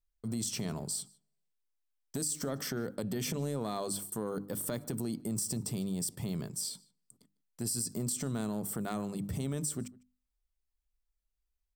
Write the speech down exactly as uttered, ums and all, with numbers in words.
of these channels. This structure additionally allows for effectively instantaneous payments. This is instrumental for not only payments which